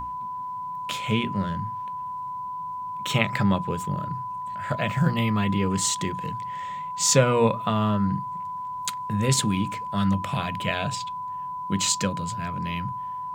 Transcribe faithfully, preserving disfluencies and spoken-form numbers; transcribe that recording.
Caitlin can't come up with one. Her, and her name idea was stupid. So um, this week on the podcast, which still doesn't have a name,